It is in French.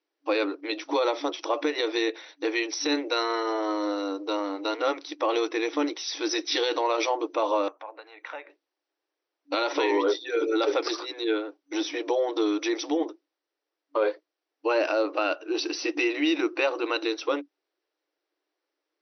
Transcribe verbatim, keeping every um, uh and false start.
Incroyable. Mais du coup, à la fin, tu te rappelles, il y avait, il y avait une scène d'un, d'un, d'un homme qui parlait au téléphone et qui se faisait tirer dans la jambe par, euh, par Daniel Craig. À la fin, oh, il lui ouais. dit euh, la fameuse ligne euh, « Je suis Bond, euh, James Bond ». Ouais. Ouais, euh, bah, c'était lui, le père de Madeleine Swan.